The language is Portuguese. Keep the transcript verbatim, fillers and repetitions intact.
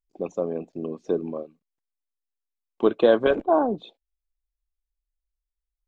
pensamento no ser humano. Porque é verdade.